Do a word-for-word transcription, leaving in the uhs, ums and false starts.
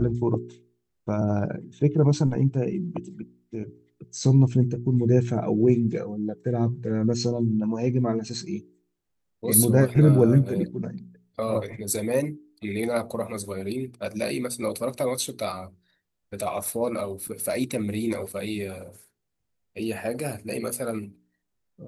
الانفراد. فالفكره مثلا انت بت بت بتصنف ان انت تكون مدافع او وينج، او ولا بتلعب مثلا مهاجم على اساس ايه؟ بص، هو المدرب ولا احنا انت بيكون عندك؟ اه اه. احنا زمان لما نيجي نلعب كورة احنا صغيرين، هتلاقي مثلا لو اتفرجت على الماتش بتاع بتاع أطفال، أو في, في أي تمرين، أو في أي أي حاجة، هتلاقي مثلا